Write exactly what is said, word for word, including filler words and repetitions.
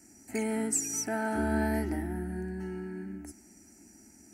this silence.